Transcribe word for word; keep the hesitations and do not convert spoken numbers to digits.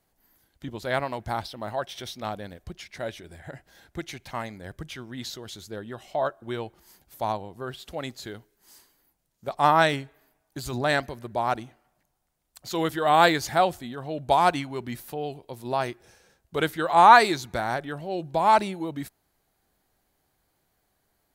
People say, I don't know, Pastor, my heart's just not in it. Put your treasure there. Put your time there. Put your resources there. Your heart will follow. Verse twenty-two, the eye is the lamp of the body. So if your eye is healthy, your whole body will be full of light. But if your eye is bad, your whole body will be